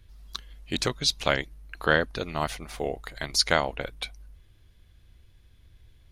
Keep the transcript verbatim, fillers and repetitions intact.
He took his plate, grabbed a knife and fork, and scowled at